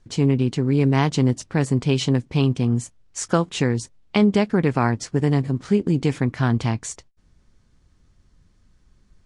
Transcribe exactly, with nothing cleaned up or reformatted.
opportunity to reimagine its presentation of paintings, sculptures, and decorative arts within a completely different context.